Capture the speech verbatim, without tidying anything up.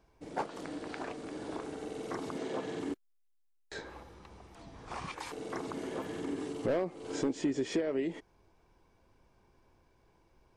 Well, since she's a Chevy,